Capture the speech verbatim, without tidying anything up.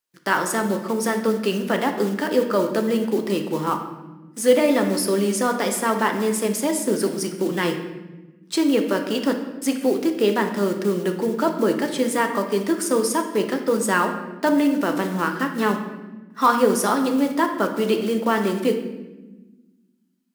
tạo ra một không gian tôn kính và đáp ứng các yêu cầu tâm linh cụ thể của họ. Dưới đây là một số lý do tại sao bạn nên xem xét sử dụng dịch vụ này. Chuyên nghiệp và kỹ thuật. Dịch vụ thiết kế bàn thờ thường được cung cấp bởi các chuyên gia có kiến thức sâu sắc về các tôn giáo, tâm linh và văn hóa khác nhau. Họ hiểu rõ những nguyên tắc và quy định liên quan đến việc